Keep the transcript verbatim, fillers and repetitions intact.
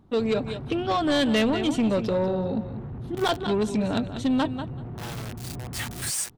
저기요. 핑거는 레몬이신 거죠? 신맛 모르시나? 신맛?